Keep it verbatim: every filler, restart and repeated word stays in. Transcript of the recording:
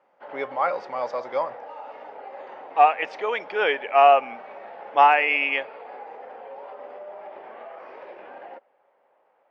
We have Miles. Miles, how's it going? Uh, it's going good. Um, my